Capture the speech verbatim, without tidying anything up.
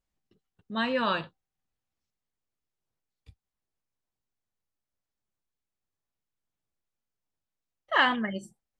maior. Tá, mas